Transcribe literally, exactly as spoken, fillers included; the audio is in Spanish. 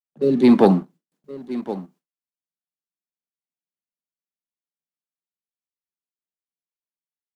Del ping-pong. Del ping-pong.